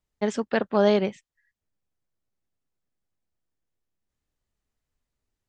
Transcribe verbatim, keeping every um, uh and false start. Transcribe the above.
tener superpoderes.